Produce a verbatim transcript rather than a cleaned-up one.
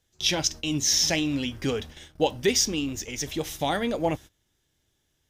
just insanely good. What this means is if you're firing at one of